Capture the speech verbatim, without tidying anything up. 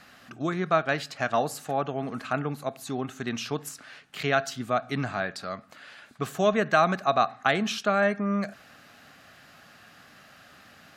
Urheberrecht, Herausforderungen und Handlungsoptionen für den Schutz kreativer Inhalte. Bevor wir damit aber einsteigen,